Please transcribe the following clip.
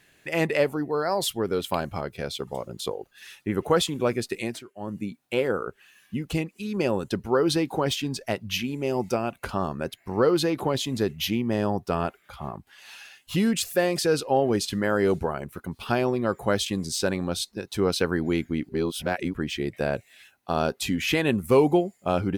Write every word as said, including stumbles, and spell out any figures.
and everywhere else where those fine podcasts are bought and sold. If you have a question you'd like us to answer on the air, you can email it to brosequestions at gmail dot com. That's brosequestions at gmail dot com. Huge thanks, as always, to Mary O'Brien for compiling our questions and sending them us, to us every week. We really appreciate that. Uh, to Shannon Vogel, uh, who